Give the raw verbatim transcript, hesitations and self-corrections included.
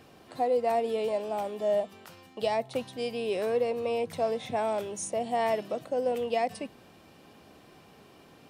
kareler yayınlandı. Gerçekleri öğrenmeye çalışan Seher bakalım gerçek